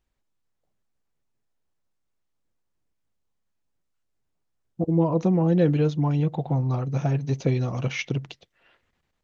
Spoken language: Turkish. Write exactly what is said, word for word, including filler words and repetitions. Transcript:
Ama adam aynen biraz manyak o konularda. Her detayını araştırıp gidip.